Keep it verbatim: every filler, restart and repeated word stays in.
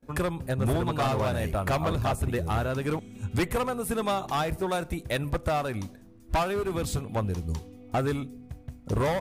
വിക്രം എന്ന സിനിമ കാണുവാനായിട്ടാണ് കമൽഹാസന്റെ ആരാധകരും. വിക്രം എന്ന സിനിമ ആയിരത്തി തൊള്ളായിരത്തി എൺപത്തി ആറിൽ പഴയൊരു വെർഷൻ വന്നിരുന്നു. അതിൽ റോ